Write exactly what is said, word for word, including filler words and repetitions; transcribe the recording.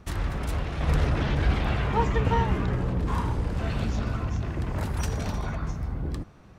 Lost and found.